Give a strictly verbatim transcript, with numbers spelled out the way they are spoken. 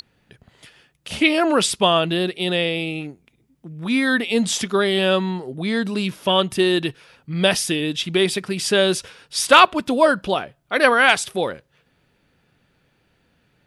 Cam responded in a weird Instagram, weirdly fonted message. He basically says, "Stop with the wordplay. I never asked for it."